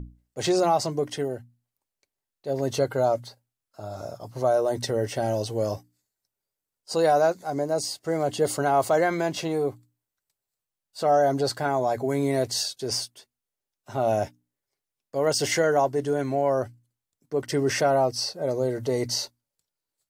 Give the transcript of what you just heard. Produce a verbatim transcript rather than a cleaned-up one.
But she's an awesome booktuber. Definitely check her out. Uh, I'll provide a link to her channel as well. So yeah, that I mean that's pretty much it for now. If I didn't mention you, sorry, I'm just kind of like winging it. Just, uh, but rest assured, I'll be doing more BookTuber shoutouts at a later date.